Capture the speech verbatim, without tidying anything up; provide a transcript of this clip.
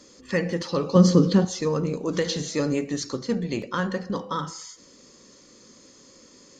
Fejn tidħol konsultazzjoni u deċiżjonijiet diskutibbli għandek nuqqas.